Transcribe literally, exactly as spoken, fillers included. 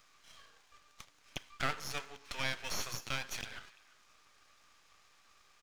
Как зовут твоего создателя?